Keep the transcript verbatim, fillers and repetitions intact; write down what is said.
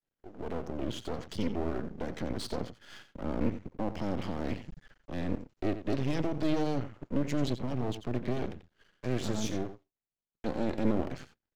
what all the new stuff, keyboard, that kind of stuff, um, all piled high. And it, it handled the uh, New Jersey potholes pretty good. And it's just you? And, and my wife.